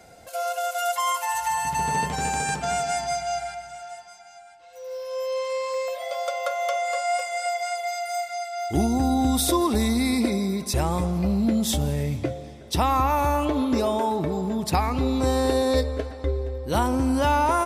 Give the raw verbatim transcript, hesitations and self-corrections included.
乌苏里江水长又长，蓝蓝